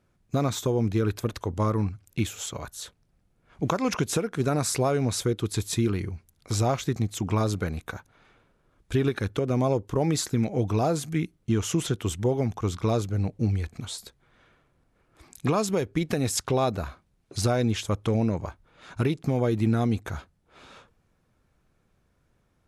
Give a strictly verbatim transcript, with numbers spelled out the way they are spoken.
Danas s tobom dijeli tvrtko barun Isusovac. U Katoličkoj crkvi danas slavimo svetu Ceciliju, zaštitnicu glazbenika. Prilika je to da malo promislimo o glazbi i o susretu s Bogom kroz glazbenu umjetnost. Glazba je pitanje sklada, zajedništva tonova, ritmova i dinamika.